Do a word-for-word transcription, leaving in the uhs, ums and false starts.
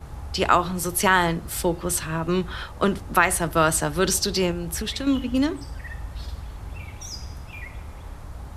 die auch einen sozialen Fokus haben und vice versa. Würdest du dem zustimmen, Regine?